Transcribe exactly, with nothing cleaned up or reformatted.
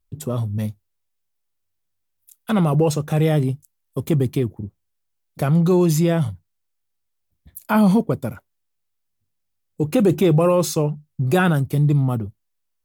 otu ahụ mee. Ana m agba ọsọ karịa gị, oke bekee kwuru, ka m gaa ozi ahụ. Ahụhụ kwetara. Oke bekee gbara ọsọ gaa na nke ndị mmadụ.